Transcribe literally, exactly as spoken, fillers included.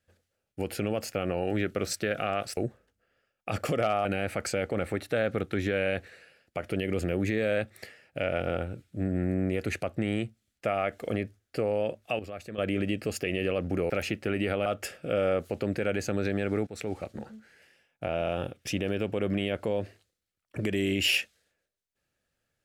odsunovat stranou, že prostě a akorát ne, fakt se jako nefoťte, protože pak to někdo zneužije, je to špatný, tak oni to, a zvláště mladí lidi to stejně dělat budou. Strašit ty lidi helat, potom ty rady samozřejmě nebudou poslouchat. No. Přijde mi to podobný, jako když